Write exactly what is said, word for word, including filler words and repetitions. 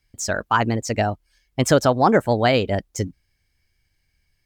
or five minutes ago. And so it's a wonderful way to, to